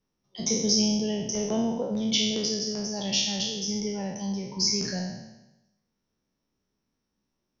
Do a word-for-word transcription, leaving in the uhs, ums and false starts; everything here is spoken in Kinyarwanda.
Ati “Kuzihindura biterwa n'uko inyinshi muri zo ziba zarashaje izindi baratangiye kuzigana